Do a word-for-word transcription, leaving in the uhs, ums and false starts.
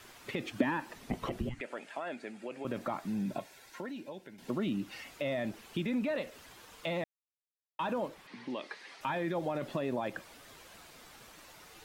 pitch back a couple of different times, and Wood would have gotten a pretty open three, and he didn't get it. And I don't, look, I don't want to play like